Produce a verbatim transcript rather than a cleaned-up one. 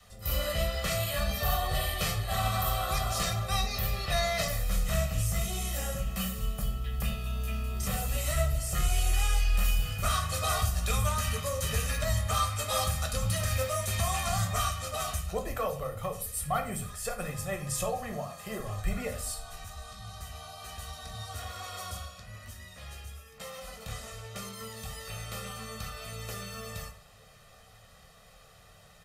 Whoopi Goldberg hosts My Music seventies and eighties Soul Rewind here on P B S.